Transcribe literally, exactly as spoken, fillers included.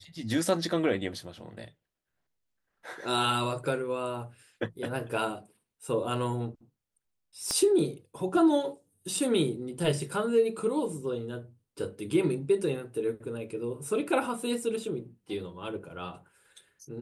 いちにちじゅうさんじかんぐらいゲームしてましたもんね。ああ、わかるわ。いや、なんか、そう、あの、趣味、他の趣味に対して完全にクローズドになっちゃって、ゲーム一辺倒になったらよくないけど、それから派生する趣味っていうのもあるから、